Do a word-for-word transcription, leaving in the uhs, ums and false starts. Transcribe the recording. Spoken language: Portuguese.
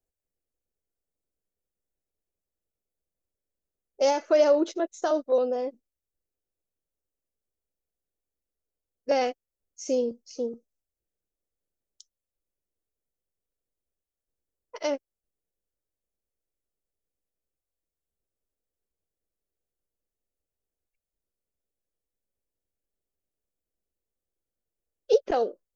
É, foi a última que salvou, né? É, sim, sim. É, então,